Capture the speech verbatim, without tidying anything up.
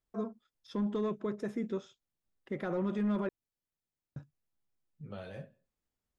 son todos puestecitos que cada uno tiene una variedad. Vale.